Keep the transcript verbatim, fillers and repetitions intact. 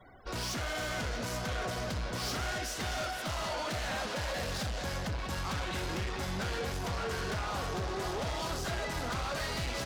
Schönste, schönste Frau der Welt. Ein Himmel voller Rosen habe ich